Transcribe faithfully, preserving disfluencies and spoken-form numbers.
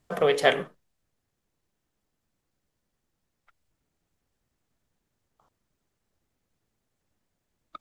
aprovecharlo.